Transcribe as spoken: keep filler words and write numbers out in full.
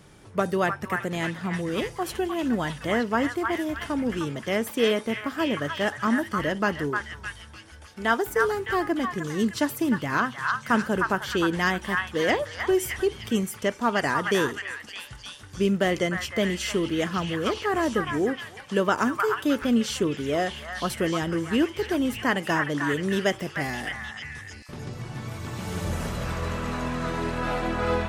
බදු අර්ථකථනයන් හමුවේ ඔස්ට්‍රේලියානුවන්ට වෛද්‍යවරයෙක් හමුවීමට සියයට පහළවක අමතර බදු. නවසීලන්තාගමැතිනි ජසින්ඩා කම්කරු පක්ෂයේ නායකත්වය ක්‍රිස් හිප්කින්ස්ට පවරා දෙයි. විම්බල්ඩන් ටෙනිස් ශූරිය හමුවේ පරාද වූ ලොව අංක එකේ ටෙනිස් ශූරිය ඔස්ට්‍රේලියානු විවෘත ටෙනිස් තරගාවලියෙන් නිවතට.